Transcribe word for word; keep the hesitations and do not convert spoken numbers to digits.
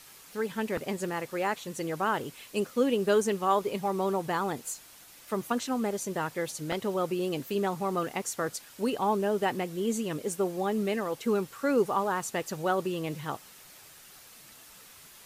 three hundred enzymatic reactions in your body, including those involved in hormonal balance. From functional medicine doctors to mental well-being and female hormone experts, we all know that magnesium is the one mineral to improve all aspects of well-being and health.